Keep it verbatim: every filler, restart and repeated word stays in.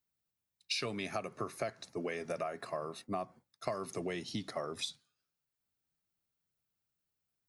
show me how to perfect the way that I carve, not carve the way he carves.